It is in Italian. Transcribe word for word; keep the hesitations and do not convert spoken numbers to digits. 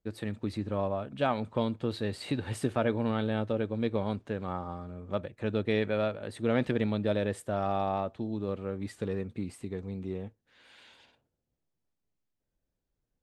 situazione in cui si trova. Già un conto se si dovesse fare con un allenatore come Conte, ma vabbè, credo che vabbè, sicuramente per il mondiale resta Tudor, viste le tempistiche, quindi